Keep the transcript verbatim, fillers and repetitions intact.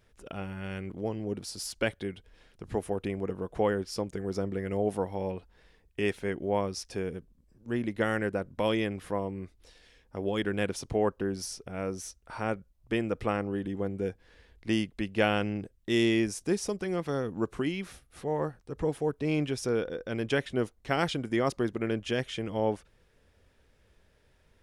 and one would have suspected the Pro fourteen would have required something resembling an overhaul if it was to really garner that buy-in from a wider net of supporters, as had been the plan really when the league began. Is this something of a reprieve for the Pro fourteen, just a, an injection of cash into the Ospreys, but an injection of